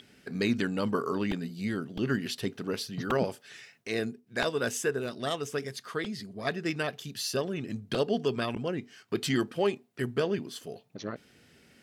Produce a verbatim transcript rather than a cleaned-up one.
made their number early in the year, literally just take the rest of the year off. And now that I said it out loud, it's like, it's crazy. Why did they not keep selling and double the amount of money? But to your point, their belly was full. That's right.